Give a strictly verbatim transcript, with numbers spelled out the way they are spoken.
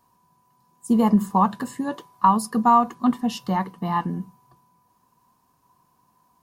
Sie werden fortgeführt, ausgebaut und verstärkt werden.